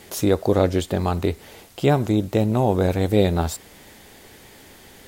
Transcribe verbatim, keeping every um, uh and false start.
Sia courageus demandi, kiam vi denove revenas?